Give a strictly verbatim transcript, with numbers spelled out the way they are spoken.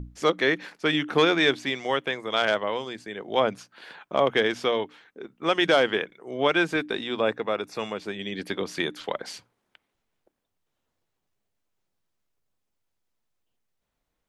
It's okay. So you clearly have seen more things than I have. I've only seen it once. Okay, so uh, let me dive in. What is it that you like about it so much that you needed to go see it twice?